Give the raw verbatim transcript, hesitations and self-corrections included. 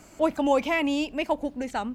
โอ้ยขโมยแค่นี้ไม่เข้าคุกด้วยซ้ำ